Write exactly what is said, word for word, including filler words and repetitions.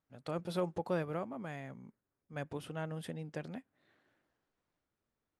Todo empezó un poco de broma, me, me puso un anuncio en internet